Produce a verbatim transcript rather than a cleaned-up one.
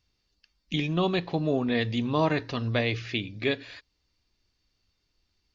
Il nome comune di Moreton Bay Fig